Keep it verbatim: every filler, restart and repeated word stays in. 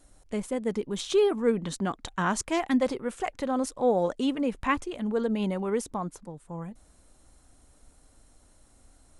They said that it was sheer rudeness not to ask her, and that it reflected on us all, even if Patty and Wilhelmina were responsible for it.